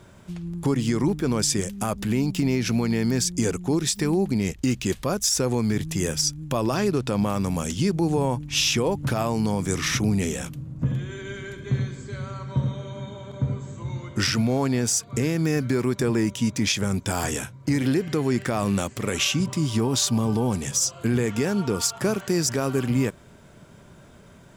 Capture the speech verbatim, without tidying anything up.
kur ji rūpinosi aplinkiniais žmonėmis ir kurstė ugnį iki pat savo mirties. Palaidota, manoma, ji buvo šio kalno viršūnėje. Žmonės ėmė Birutę laikyti šventąją ir lipdavo į kalną prašyti jos malonės. Legendos kartais gal ir lieka.